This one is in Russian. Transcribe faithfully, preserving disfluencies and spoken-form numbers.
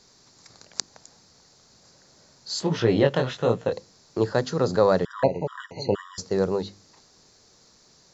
Слушай, я так что-то не хочу разговаривать. Вернуть.